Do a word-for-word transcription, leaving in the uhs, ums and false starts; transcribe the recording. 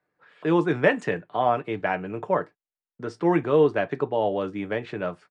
It was invented on a badminton court. The story goes that pickleball was the invention of